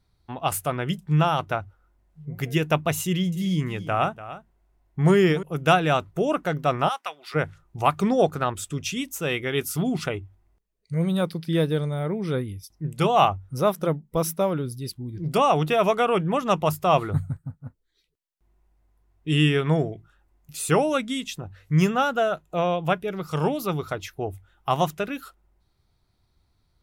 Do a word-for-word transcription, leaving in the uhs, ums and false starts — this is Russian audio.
остановить надо где-то посередине, да? Мы дали отпор, когда НАТО уже в окно к нам стучится и говорит: слушай, у меня тут ядерное оружие есть. Да. Завтра поставлю, здесь будет. Да, у тебя в огороде можно поставлю? И, ну, все логично. Не надо, э, во-первых, розовых очков, а во-вторых,